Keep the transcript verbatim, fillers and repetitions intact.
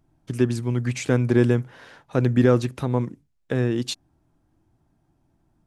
şekilde biz bunu güçlendirelim. Hani birazcık tamam, e,